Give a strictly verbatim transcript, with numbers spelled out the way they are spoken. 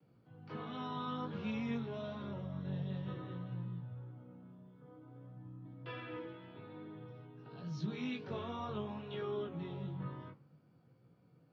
Come heal our land as we call on your name.